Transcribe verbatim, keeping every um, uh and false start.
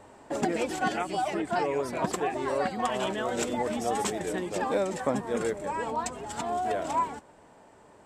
You mind emailing me? Yeah, that's fine. Yeah,